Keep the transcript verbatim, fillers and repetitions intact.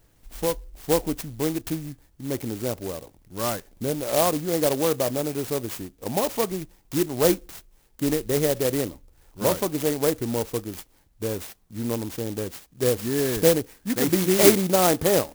Fuck, fuck what you bring it to you, you make an example out of them. Right. Then all you ain't got to worry about none of this other shit. A motherfucker getting raped, get it, they had that in them. Right. Motherfuckers ain't raping motherfuckers that's, you know what I'm saying, that's, that's yeah. standing. You can be eighty-nine pounds.